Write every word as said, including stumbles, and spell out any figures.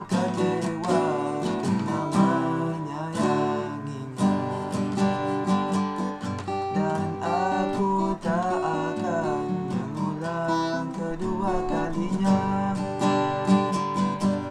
kecewa karena menyayanginya, dan aku tak akan mengulang kedua kalinya.